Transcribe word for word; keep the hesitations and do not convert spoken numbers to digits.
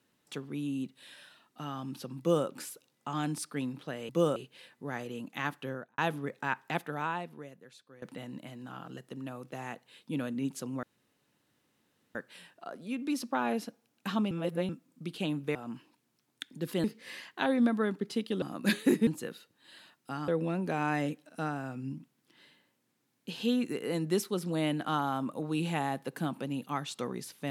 to read um, some books on screenplay, book writing after I've re- uh, after I've read their script and and uh, let them know that, you know, it needs some work. Uh, you'd be surprised how many of them became very um, defensive. I remember in particular um, defensive. Uh, there one guy. Um, he and this was when um, we had the company Our Stories Film.